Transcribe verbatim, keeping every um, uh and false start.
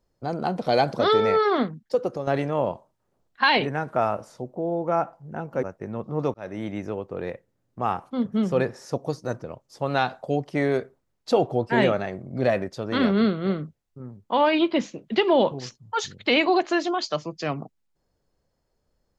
なん、なんとかなんとかっていうね、うん。ちょっと隣の、で、はい。なんか、そこが、なんかあっての、のどかでいいリゾートで、まあ、うん、うん。それ、そこ、なんていうの、そんな高級、超高級はい。ではないぐらいでちょうどいいやうん、うん、うと思って。ん。うん。ああ、いいですね。でも、そうそうそう。少しくて英語が通じました、そちらも。